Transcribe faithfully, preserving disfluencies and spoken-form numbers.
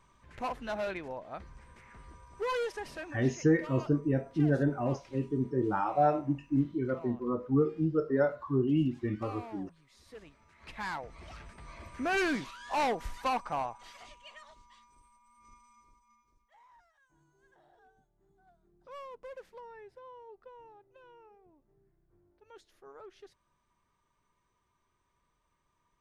Apart from the holy water, why is there so much heiße, aus dem Erdinneren austretende Lava liegt in ihrer Temperatur über der Curie-Temperatur. Oh, you silly cow! Move! Oh, fuck off! Oh, butterflies! Oh god, no! The most ferocious...